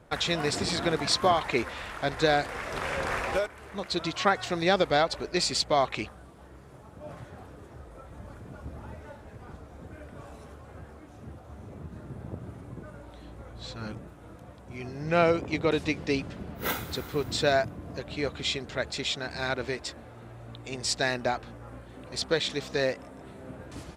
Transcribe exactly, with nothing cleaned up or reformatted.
In this, this is going to be sparky, and uh, not to detract from the other bouts, but this is sparky. So you know you've got to dig deep to put uh, a Kyokushin practitioner out of it in stand-up, especially if they're